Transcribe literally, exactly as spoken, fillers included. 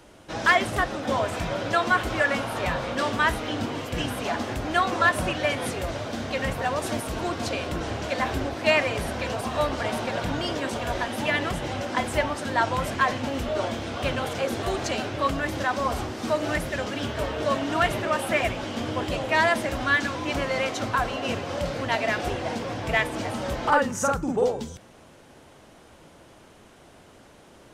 Alza tu voz, no más violencia, no más injusticia, no más silencio. Que nuestra voz se escuche, que las mujeres, que los hombres, que los niños, que los ancianos alcemos la voz al mundo, que nos escuchen con nuestra voz, con nuestro grito, con nuestro hacer, porque cada ser humano tiene derecho a vivir una gran vida. Gracias. Alza tu voz.